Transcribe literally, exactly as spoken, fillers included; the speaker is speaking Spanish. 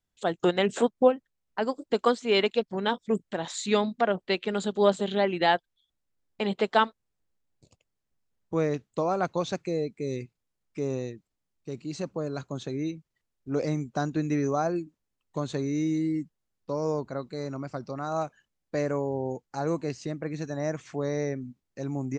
faltó en el fútbol, algo que usted considere que fue una frustración para usted que no se pudo hacer realidad en este campo. Pues todas las cosas que, que, que, que quise, pues las conseguí. Lo- En tanto individual, conseguí todo, creo que no me faltó nada, pero algo que siempre quise tener fue el mundial.